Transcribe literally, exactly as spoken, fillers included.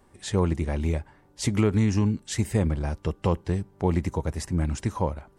σε όλη τη Γαλλία συγκλονίζουν στη θέμελα το τότε πολιτικό κατεστημένο στη χώρα.